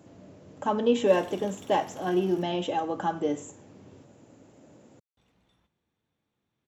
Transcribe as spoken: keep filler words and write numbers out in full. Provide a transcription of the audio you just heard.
companies should have taken steps early to manage and overcome this